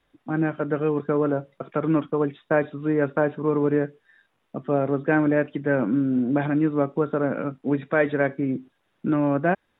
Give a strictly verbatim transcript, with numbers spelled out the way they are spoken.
مانه دغه ورکوله اخترونه ورکول چې تاسو زوی یا تاسو ورور ورې په روزګان ولایت کې د بهرني ځواکونو سره وظیفه اجرا کوي نو دا